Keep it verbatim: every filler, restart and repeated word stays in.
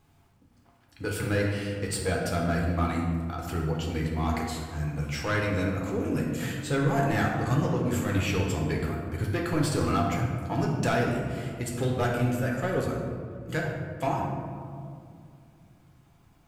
But for me, it's about uh, making money uh, through watching these markets and uh, trading them accordingly. So right now, look, I'm not looking for any shorts on Bitcoin because Bitcoin's still in an uptrend. On the daily, it's pulled back into that cradle zone. Okay, fine.